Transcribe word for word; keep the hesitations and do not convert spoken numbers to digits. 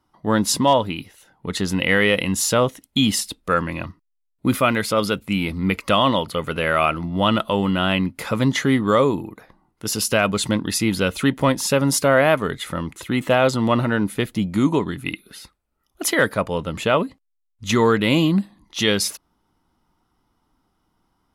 We're in Smallheath, which is an area in southeast Birmingham. We find ourselves at the McDonald's over there on one oh nine Coventry Road. This establishment receives a three point seven star average from three thousand one hundred fifty Google reviews. Let's hear a couple of them, shall we? Jourdain, just